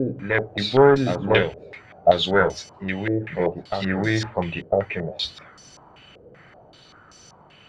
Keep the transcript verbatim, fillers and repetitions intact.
let the boy is not as well away from the away from the alchemist.